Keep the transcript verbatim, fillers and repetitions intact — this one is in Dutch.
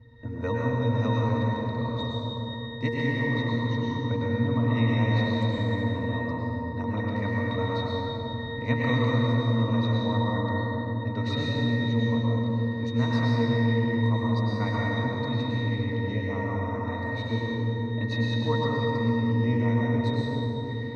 En welkom bij de Helderheid podcast. Dit keer was ik op bezoek bij de nummer één reisgestuurder van Nederland, namelijk Remco Klaassen. Remco is onderwijs en voorwaarder en docent in het bijzonder. Dus naast zijn reguliere programma's draait hij ook te inspireren leraren waar hij het verschil. En sinds kort heeft hij een leraar op het school.